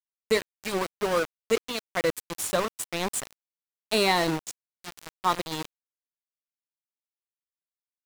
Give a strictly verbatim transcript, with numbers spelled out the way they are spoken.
your, your video credits is so expansive, and you can probably